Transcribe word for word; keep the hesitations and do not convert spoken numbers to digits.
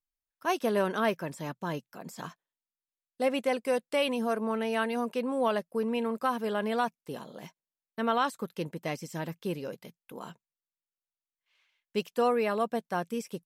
Kaikelle on aikansa ja paikkansa. Levitelkööt teinihormonejaan johonkin muualle kuin minun kahvilani lattialle. Nämä laskutkin pitäisi saada kirjoitettua. Victoria lopettaa tiski